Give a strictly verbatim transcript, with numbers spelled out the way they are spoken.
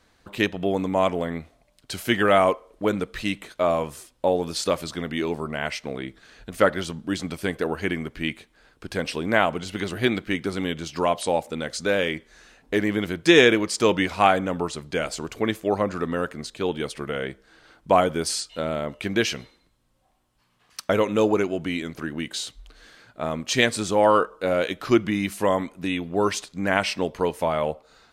capable in the modeling to figure out when the peak of all of this stuff is going to be over nationally. In fact, there's a reason to think that we're hitting the peak potentially now, but just because we're hitting the peak doesn't mean it just drops off the next day. And even if it did, it would still be high numbers of deaths. There were twenty-four hundred Americans killed yesterday by this uh, condition. I don't know what it will be in three weeks. Um, chances are uh, it could be from the worst national profile